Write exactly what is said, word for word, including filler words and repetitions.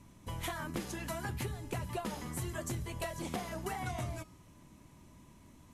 한 빛을 걸어 큰 각오 쓰러질 때까지 해외